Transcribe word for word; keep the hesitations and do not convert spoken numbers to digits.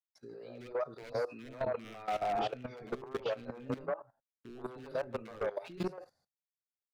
يجي وقت خلاص نقعد مع عشان نعمل جروب عشان نقرا، وفي الآخر نروح. في ناس